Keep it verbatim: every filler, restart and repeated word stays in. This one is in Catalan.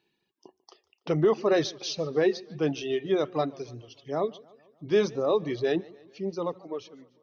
També ofereix serveis d'enginyeria de plantes industrials, des del disseny fins a la comercialització.